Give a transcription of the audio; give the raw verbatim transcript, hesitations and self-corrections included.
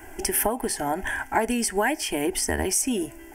to focus on are these white shapes that I see.